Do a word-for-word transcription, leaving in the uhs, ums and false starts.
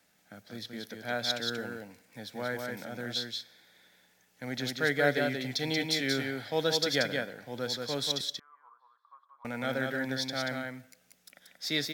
Uh, please be with the pastor and his wife and others. And we just pray, God, that you continue to hold us together, hold us close to one another during this time. See us